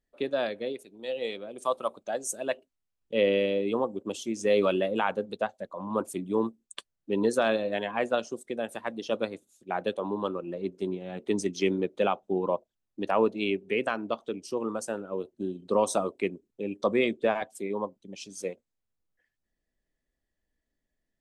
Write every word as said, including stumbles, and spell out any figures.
كده جاي في دماغي بقالي فترة، كنت عايز أسألك آه، يومك بتمشيه ازاي، ولا ايه العادات بتاعتك عموما في اليوم؟ بالنسبة يعني عايز اشوف كده في حد شبهي في العادات عموما، ولا ايه الدنيا؟ يعني تنزل جيم، بتلعب كورة، متعود ايه بعيد عن ضغط الشغل مثلا او الدراسة او كده؟ الطبيعي بتاعك في يومك بتمشي ازاي؟